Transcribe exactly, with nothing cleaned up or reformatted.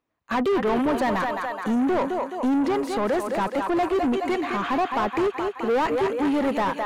ᱟᱹᱰᱤ ᱨᱚᱢᱚᱡᱟᱱᱟ ᱤᱧ ᱫᱚ ᱤᱧᱨᱮᱱ ᱥᱚᱨᱮᱥ ᱜᱟᱛᱮ ᱠᱚ ᱞᱟᱹᱜᱤᱫ ᱢᱤᱫᱴᱮᱱ ᱦᱟᱦᱟᱲᱟ ᱯᱟᱨᱴᱤ ᱨᱮᱭᱟᱜ ᱜᱤᱧ ᱩᱭᱦᱟᱹᱨ ᱮᱫᱟ ᱾